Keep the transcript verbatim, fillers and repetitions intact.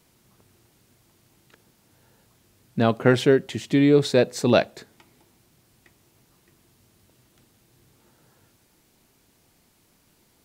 Now cursor to Studio Set Select.